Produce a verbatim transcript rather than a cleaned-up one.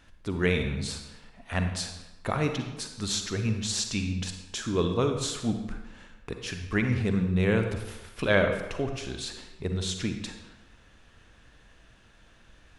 the reins and guided the strange steed to a low swoop that should bring him near the flare of torches in the street.